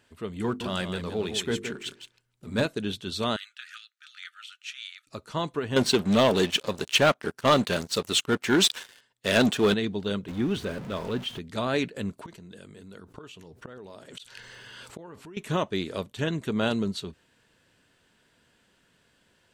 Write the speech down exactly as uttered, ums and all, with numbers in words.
from your time in the Holy Scriptures. The method is designed to help believers achieve a comprehensive knowledge of the chapter contents of the Scriptures and to enable them to use that knowledge to guide and quicken them in their personal prayer lives. For a free copy of Ten Commandments of